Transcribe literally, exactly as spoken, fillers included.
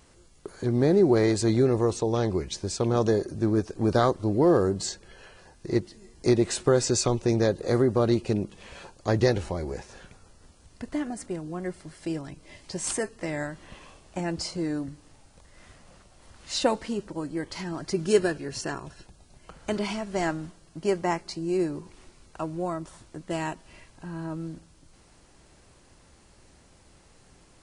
in many ways, a universal language. That somehow, the, the, with, without the words, it, it expresses something that everybody can identify with. But that must be a wonderful feeling, to sit there and to show people your talent, to give of yourself, and to have them give back to you a warmth that um,